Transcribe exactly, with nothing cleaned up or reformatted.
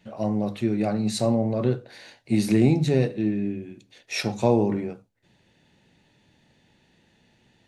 anlatıyor. Yani insan onları izleyince e, şoka uğruyor.